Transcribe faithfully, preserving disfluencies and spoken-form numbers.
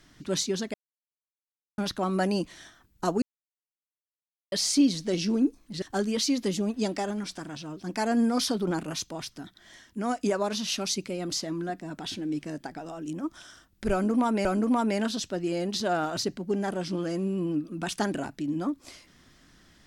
situacions d'aquestes persones que van venir avui, sis de juny, el dia sis de juny, i encara no està resolt, encara no s'ha donat resposta. No? I llavors això sí que ja em sembla que passa una mica de taca d'oli, no? Però normalment, però normalment els expedients eh, els he pogut anar resolent bastant ràpid, no?